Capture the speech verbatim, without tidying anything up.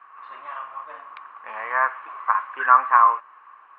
สวยงามครับเพื่อนยังไงก็ฝากพี่น้องชาว